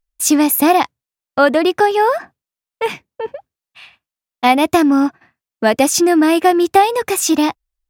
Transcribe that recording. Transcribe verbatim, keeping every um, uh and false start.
ちはサラ、踊り子よ。あなたも私の舞が見たいのかしら。